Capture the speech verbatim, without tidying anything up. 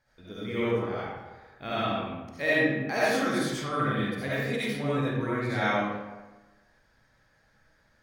the, the overlap. Um, and as for this tournament, I think it's one that brings out